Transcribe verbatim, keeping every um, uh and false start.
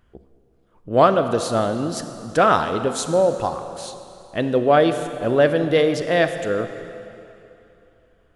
One of the sons died of smallpox, and the wife, eleven days after,